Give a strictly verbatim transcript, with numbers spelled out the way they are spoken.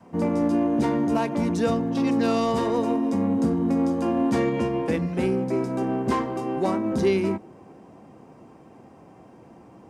like you don't, you know, then maybe one day